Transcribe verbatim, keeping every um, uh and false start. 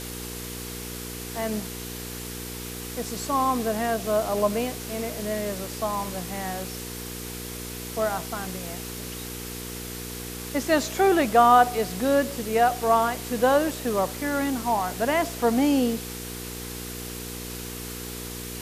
And it's a psalm that has a, a lament in it, and then it is a psalm that has where I find the answers. It says, truly God is good to the upright, to those who are pure in heart. But as for me,